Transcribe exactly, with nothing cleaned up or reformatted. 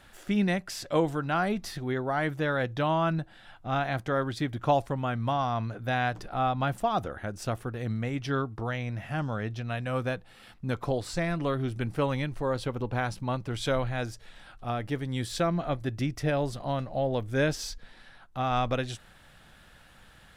Phoenix overnight. We arrived there at dawn uh, after I received a call from my mom that uh, my father had suffered a major brain hemorrhage. And I know that Nicole Sandler, who's been filling in for us over the past month or so, has uh, given you some of the details on all of this. Uh, but I just